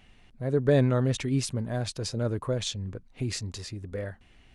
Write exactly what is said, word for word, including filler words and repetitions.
Neither Ben nor Mister Eastman asked us another question, but hastened to see the bear.